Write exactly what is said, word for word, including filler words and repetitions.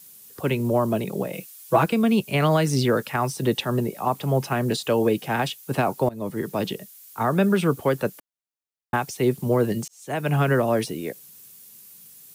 putting more money away. Rocket Money analyzes your accounts to determine the optimal time to stow away cash without going over your budget. Our members report that the app saved more than seven hundred dollars a year.